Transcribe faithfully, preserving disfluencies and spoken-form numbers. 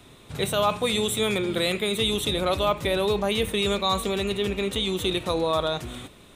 ये सब आपको यूसी में मिल रहे हैं। इनके नीचे यूसी लिख रहा हो तो आप कह रहे हो भाई ये फ्री में कहाँ से मिलेंगे जब इनके नीचे यूसी लिखा हुआ आ रहा है।